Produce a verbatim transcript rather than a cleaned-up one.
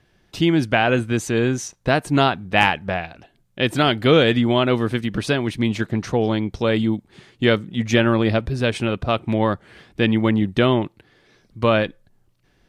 team as bad as this is, that's not that bad. It's not good. You want over fifty percent, which means you're controlling play. You you have you generally have possession of the puck more than you when you don't. But